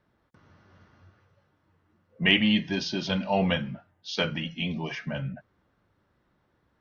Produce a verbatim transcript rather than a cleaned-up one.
"Maybe this is an omen," said the Englishman.